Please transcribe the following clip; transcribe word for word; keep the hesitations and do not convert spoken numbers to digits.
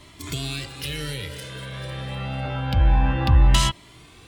by Eric.